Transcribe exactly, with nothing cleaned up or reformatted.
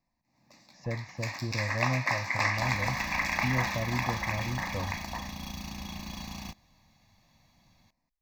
Sed se vi revenos al Fernando, kio fariĝos la riĉo?